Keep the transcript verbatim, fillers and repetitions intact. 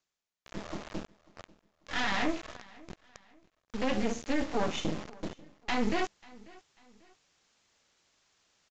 and the distal portion. And this